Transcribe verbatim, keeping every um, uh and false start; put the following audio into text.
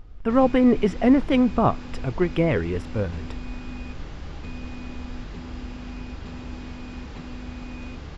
The robin is anything but a gregarious bird.